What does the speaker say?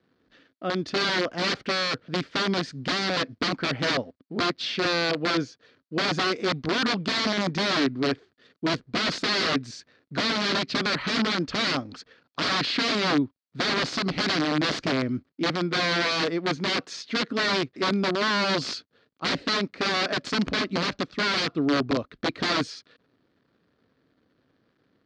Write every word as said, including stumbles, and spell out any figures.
until after the famous game at Bunker Hill, which uh, was was a, a brutal game indeed, with with both sides going at each other hammer and tongs. I assure you, there was some hitting in this game, even though uh, it was not strictly in the rules. I think uh, at some point you have to throw out the rule book, because